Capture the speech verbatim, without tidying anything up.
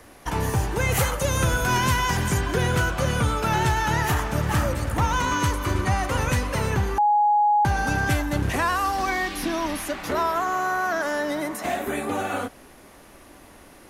Supplant every world.